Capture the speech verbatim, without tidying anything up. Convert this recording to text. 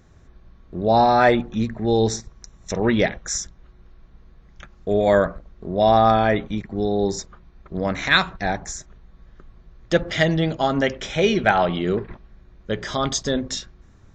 y equals three x, or y equals one half x, depending on the k value, the constant